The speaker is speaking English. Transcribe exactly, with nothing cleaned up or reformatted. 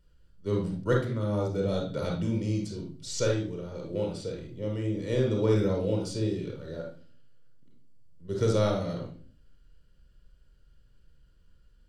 to recognize that I, I do need to say what I want to say. You know what I mean? And the way that I want to say it. Like I, because I